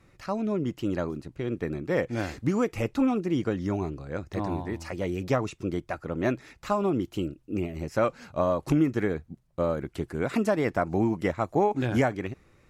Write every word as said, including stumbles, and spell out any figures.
타운홀 미팅이라고 이제 표현되는데 네. 미국의 대통령들이 이걸 이용한 거예요. 대통령들이 어. 자기가 얘기하고 싶은 게 있다 그러면 타운홀 미팅에 해서 어, 국민들을 어, 이렇게 그 한 자리에다 모으게 하고 네. 이야기를